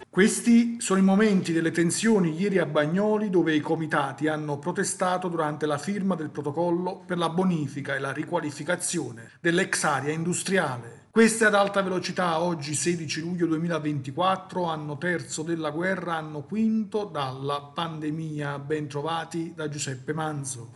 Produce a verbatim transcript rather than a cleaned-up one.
Questi sono i momenti delle tensioni ieri a Bagnoli, dove i comitati hanno protestato durante la firma del protocollo per la bonifica e la riqualificazione dell'ex area industriale. Queste ad alta velocità oggi sedici luglio duemilaventiquattro, anno terzo della guerra, anno quinto dalla pandemia. Ben trovati da Giuseppe Manzo.